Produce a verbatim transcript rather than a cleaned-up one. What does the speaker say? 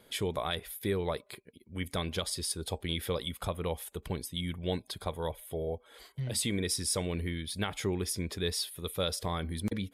sure that I feel like we've done justice to the topic. You feel like you've covered off the points that you'd want to cover off for, mm. assuming this is someone who's natural listening to this for the first time, who's maybe